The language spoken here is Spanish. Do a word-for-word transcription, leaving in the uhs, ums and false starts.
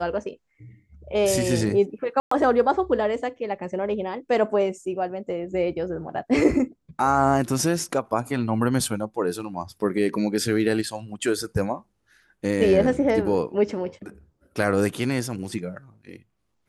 algo así. Eh, sí, sí, sí. Y fue como, se volvió más popular esa que la canción original, pero pues igualmente es de ellos, es Morat. Ah, entonces capaz que el nombre me suena por eso nomás, porque como que se viralizó mucho ese tema. Sí, Eh, eso sí, es tipo, mucho, mucho. claro, ¿de quién es esa música, verdad? Eh,